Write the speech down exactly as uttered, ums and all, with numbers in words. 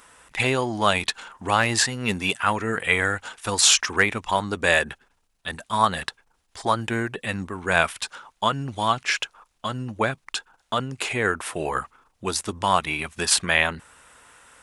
Pale light, rising in the outer air, fell straight upon the bed, and on it, plundered and bereft, unwatched, unwept, uncared for, was the body of this man.